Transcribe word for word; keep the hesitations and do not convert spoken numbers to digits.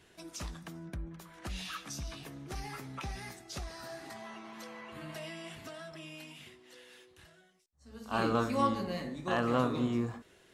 I love you. I love you.